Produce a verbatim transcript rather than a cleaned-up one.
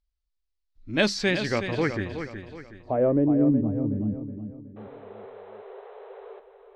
メッセージが届いている。早めに読んだよね。